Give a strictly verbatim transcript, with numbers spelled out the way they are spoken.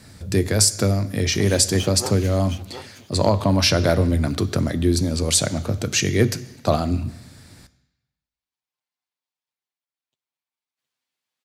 ezt, és érezték azt, hogy a, az alkalmasságáról még nem tudta meggyőzni az országnak a többségét. Talán